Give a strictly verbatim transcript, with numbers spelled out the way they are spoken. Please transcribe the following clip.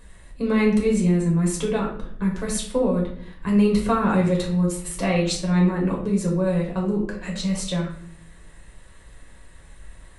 In my enthusiasm, I stood up, I pressed forward, I leaned far over towards the stage that I might not lose a word, a look, a gesture.